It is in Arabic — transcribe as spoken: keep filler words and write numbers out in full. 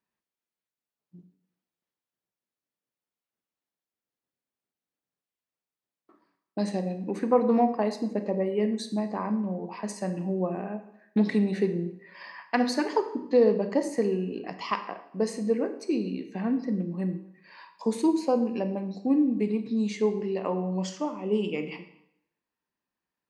مثلًا، وفي برضه موقع اسمه فتبينوا سمعت عنه وحاسة إن هو ممكن يفيدني. أنا بصراحة كنت باكسّل أتحقق، بس دلوقتي فهمت إنه مهم، خصوصًا لمّا نكون بنبني شغل أو مشروع عليه يعني.